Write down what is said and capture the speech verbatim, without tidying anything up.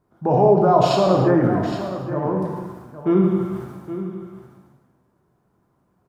Behold, thou son of David. Who? Who?